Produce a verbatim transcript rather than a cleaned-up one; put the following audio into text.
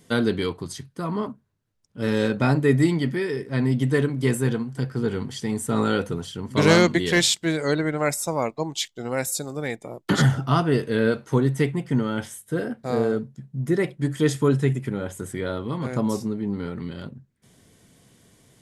Güzel de bir okul çıktı ama e, ben dediğin gibi hani giderim, gezerim, takılırım, işte insanlarla tanışırım Breo falan bir diye. crash bir öyle bir üniversite vardı. O mu çıktı? Üniversitenin adı neydi abi? Abi e, Politeknik Üniversite, e, Ha, direkt Bükreş Politeknik Üniversitesi galiba ama tam evet. adını bilmiyorum yani.